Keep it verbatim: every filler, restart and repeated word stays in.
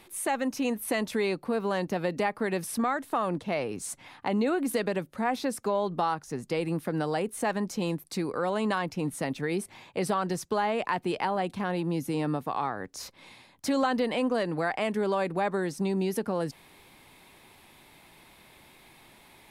seventeenth century equivalent of a decorative smartphone case. A new exhibit of precious gold boxes dating from the late seventeenth to early nineteenth centuries is on display at the L A County Museum of Art. To London, England, where Andrew Lloyd Webber's new musical is